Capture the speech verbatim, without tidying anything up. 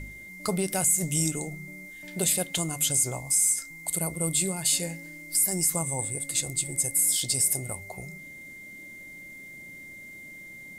Kobieta z Sybiru, doświadczona przez los, która urodziła się w Stanisławowie w tysiąc dziewięćset trzydziestym roku.